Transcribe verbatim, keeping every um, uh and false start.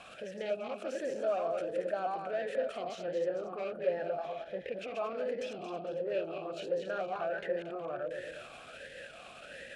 His magnificent knowledge had got the dreadful attention of his own great grandma, and pictured only the tedium of the waiting which it was now hard to endure.